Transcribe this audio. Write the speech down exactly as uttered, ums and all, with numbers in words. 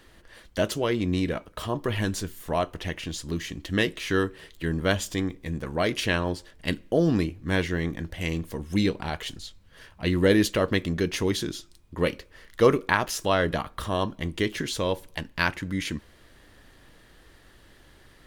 That's why you need a comprehensive fraud protection solution to make sure you're investing in the right channels and only measuring and paying for real actions. Are you ready to start making good choices? Great. Go to apps flyer dot com and get yourself an attribution